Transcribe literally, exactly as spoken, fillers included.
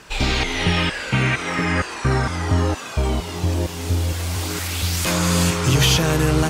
You're shining like